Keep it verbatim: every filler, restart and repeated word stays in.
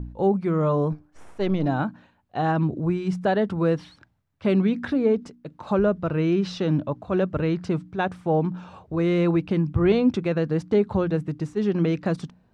augural seminar, um, we started with, can we create a collaboration or collaborative platform where we can bring together the stakeholders, the decision makers, to